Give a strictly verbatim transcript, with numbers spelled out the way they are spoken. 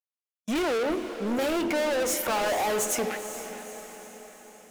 You may go as far as to